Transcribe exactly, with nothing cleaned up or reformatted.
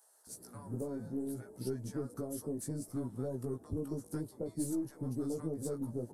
Dwa dni do dwudziestu konsumpcji zdrowych produktów z takich łóżków, gdzie można zrobić zakupy.